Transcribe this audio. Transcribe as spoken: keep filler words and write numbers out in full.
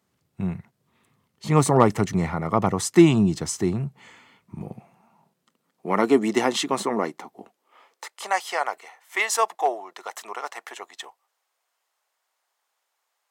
음. 싱어송라이터 중에 하나가 바로 스팅이죠. 스팅. 뭐 워낙에 위대한 싱어송라이터고 특히나 희한하게 Fields of Gold 같은 노래가 대표적이죠.